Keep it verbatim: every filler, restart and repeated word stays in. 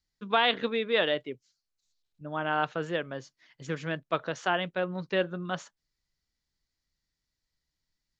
vai reviver. É tipo, não há nada a fazer, mas é simplesmente para caçarem para ele não ter de massa.